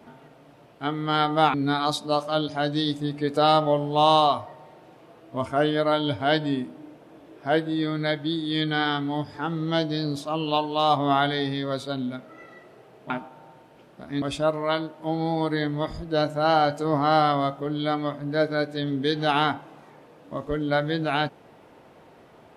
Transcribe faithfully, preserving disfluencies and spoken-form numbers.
أما بعد، إن أصدق الحديث كتاب الله، وخير الهدي هدي نبينا محمد صلى الله عليه وسلم، وشر الأمور محدثاتها، وكل محدثة بدعة، وكل بدعة